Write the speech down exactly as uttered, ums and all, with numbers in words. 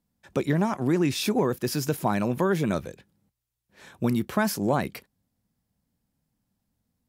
but you're not really sure if this is the final version of it. When you press like,